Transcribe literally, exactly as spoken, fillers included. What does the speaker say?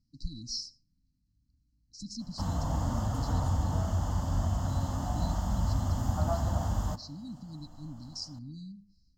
it is sixty percent of the so you will find the index name